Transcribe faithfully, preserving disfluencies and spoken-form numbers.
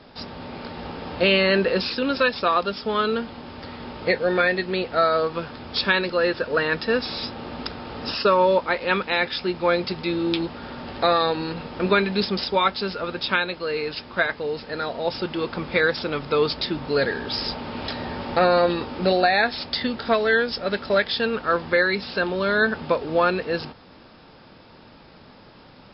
And as soon as I saw this one, it reminded me of China Glaze Atlantis. So I am actually going to do, um, I'm going to do some swatches of the China Glaze crackles, and I'll also do a comparison of those two glitters. Um, the last two colors of the collection are very similar, but one is